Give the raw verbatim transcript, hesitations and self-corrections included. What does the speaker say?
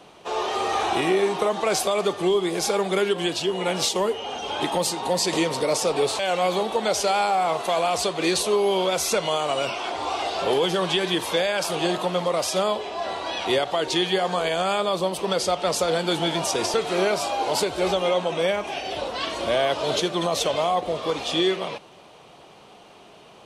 E entramos para a história do clube. Esse era um grande objetivo, um grande sonho. E cons- conseguimos, graças a Deus. É, nós vamos começar a falar sobre isso essa semana, né? Hoje é um dia de festa, um dia de comemoração. E a partir de amanhã nós vamos começar a pensar já em dois mil e vinte e seis. Com certeza, com certeza é o melhor momento. É, com título nacional, com Coritiba.